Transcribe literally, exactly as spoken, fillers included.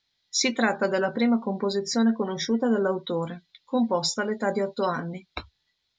Si tratta della prima composizione conosciuta dell'autore, composta all'età di otto anni.